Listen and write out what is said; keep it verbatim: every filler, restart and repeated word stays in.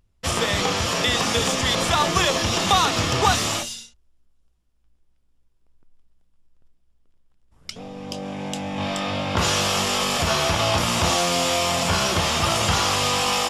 In the streets I live my way.